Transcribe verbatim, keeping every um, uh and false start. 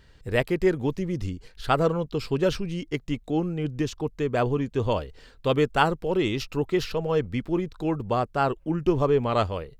র‍্যাকেটের গতিবিধি সাধারণত সোজাসুজি একটি কোণ নির্দেশ করতে ব্যবহৃত হয়, তবে তারপরে স্ট্রোকের সময় বিপরীত কোর্ট বা তার উল্টোভাবে মারা হয়।